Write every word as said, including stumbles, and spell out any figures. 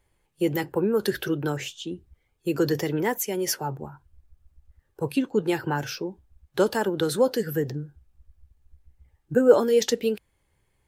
Jednak pomimo tych trudności jego determinacja nie słabła. Po kilku dniach marszu dotarł do Złotych Wydm. Były one jeszcze piękniejsze